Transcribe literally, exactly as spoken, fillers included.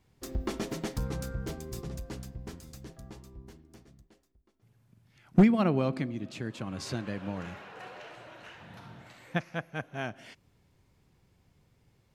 We want to welcome you to church on a Sunday morning.